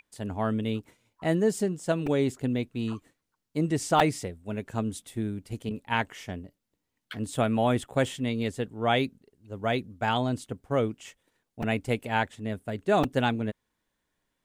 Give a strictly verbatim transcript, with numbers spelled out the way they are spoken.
and harmony. And this in some ways can make me indecisive when it comes to taking action. And so I'm always questioning, is it right, the right balanced approach when I take action? If I don't, then I'm going to